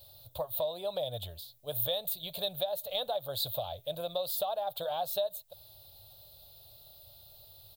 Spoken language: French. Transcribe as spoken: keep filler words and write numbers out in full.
Portfolio managers. With Vint, you can invest and diversify into the most sought-after assets.